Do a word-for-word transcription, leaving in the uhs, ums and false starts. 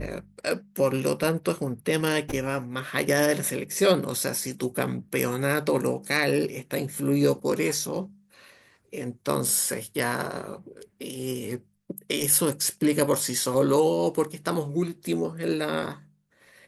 Eh, eh, Por lo tanto, es un tema que va más allá de la selección. O sea, si tu campeonato local está influido por eso, entonces ya eh, eso explica por sí solo por qué estamos últimos en la,